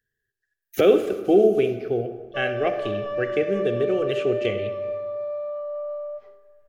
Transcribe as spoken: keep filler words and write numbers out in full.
Both Bullwinkle and Rocky were given the middle initial J.